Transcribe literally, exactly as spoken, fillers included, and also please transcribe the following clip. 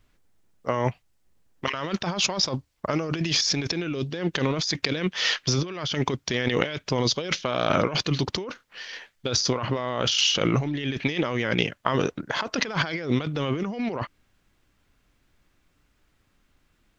اه، ما انا عملت حشو عصب. انا اوريدي في السنتين اللي قدام كانوا نفس الكلام، بس دول عشان كنت يعني وقعت وانا صغير فرحت للدكتور، بس وراح بقى شالهم لي الاثنين، او يعني عمل حتى كده حاجه ماده ما بينهم وراح.